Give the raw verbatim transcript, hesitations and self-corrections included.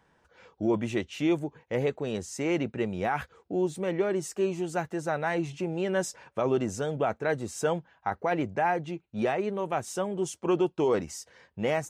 O objetivo é reconhecer e premiar os melhores queijos artesanais de Minas, valorizando a tradição, a qualidade e a inovação dos produtores. Nesta